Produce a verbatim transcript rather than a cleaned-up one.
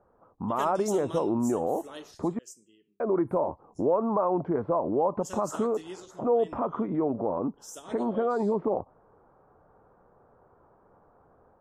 마링에서 음료, 도시 놀이터 원마운트에서 워터파크, 스노우파크 이용권, 생생한 효소